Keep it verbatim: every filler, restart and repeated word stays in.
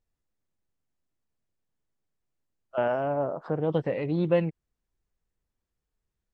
آه، آخر رياضة تقريبا